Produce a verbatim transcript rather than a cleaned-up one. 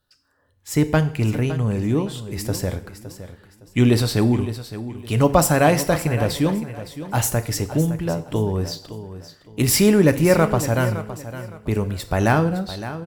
sepan que el reino de Dios está cerca. Yo les aseguro que no pasará esta generación hasta que se cumpla todo esto. El cielo y la tierra pasarán, pero mis palabras